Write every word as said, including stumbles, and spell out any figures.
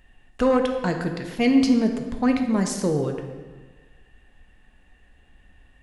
thought I could defend him at the point of my sword.